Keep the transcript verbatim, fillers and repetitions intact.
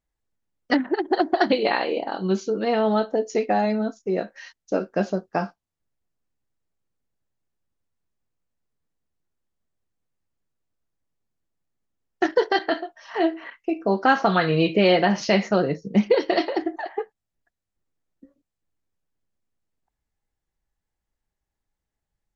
いやいや、娘はまた違いますよ。そっかそっか。結構お母様に似てらっしゃいそうですね。